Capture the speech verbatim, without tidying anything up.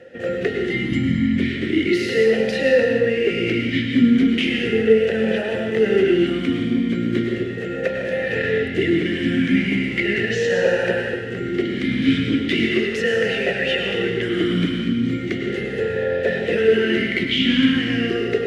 You said to me, Julie, I'm not alone. In America side, when people tell you you're not, you're like a child.